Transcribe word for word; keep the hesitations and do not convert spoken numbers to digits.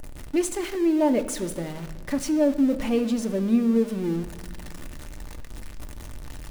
Mister Henry Lennox was there, cutting open the pages of a new review.